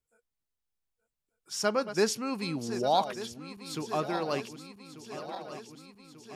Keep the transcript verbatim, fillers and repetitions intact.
some of this movie walked so other like